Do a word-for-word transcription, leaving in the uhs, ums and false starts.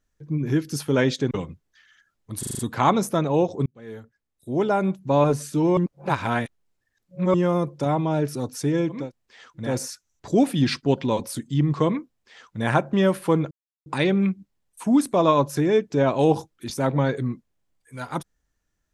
hilft es vielleicht den Hirn. Und so, so kam es dann auch. Und bei Roland war es so, er mir damals erzählt, dass und er ist Profisportler zu ihm kommen. Und er hat mir von einem Fußballer erzählt, der auch, ich sag mal, im, in der